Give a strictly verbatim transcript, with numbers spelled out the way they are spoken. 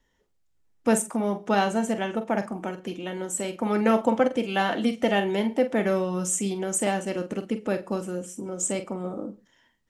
Pues como puedas hacer algo para compartirla, no sé, como no compartirla literalmente, pero sí, no sé, hacer otro tipo de cosas, no sé, como...